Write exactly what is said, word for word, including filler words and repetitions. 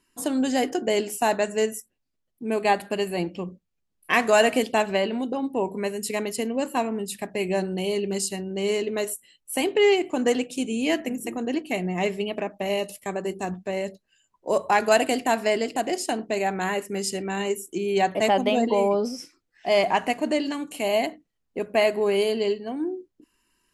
mostrando do jeito dele, sabe? Às vezes, o meu gato, por exemplo, agora que ele tá velho, mudou um pouco, mas antigamente ele não gostava muito de ficar pegando nele, mexendo nele, mas sempre quando ele queria, tem que ser quando ele quer, né? Aí vinha pra perto, ficava deitado perto. O- Agora que ele tá velho, ele tá deixando pegar mais, mexer mais, e Ele até tá quando ele, dengoso. é, até quando ele não quer, eu pego ele, ele não.